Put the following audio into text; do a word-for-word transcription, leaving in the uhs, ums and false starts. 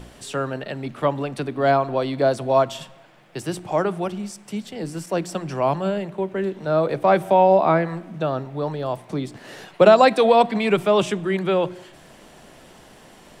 sermon and me crumbling to the ground while you guys watch. Is this part of what he's teaching? Is this like some drama incorporated? No, if I fall, I'm done. Wheel me off, please. But I'd like to welcome you to Fellowship Greenville.